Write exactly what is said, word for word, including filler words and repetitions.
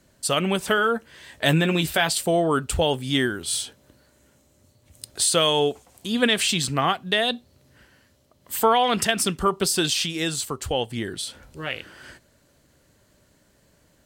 son with her, and then we fast forward twelve years. So even if she's not dead, for all intents and purposes, she is for twelve years. Right.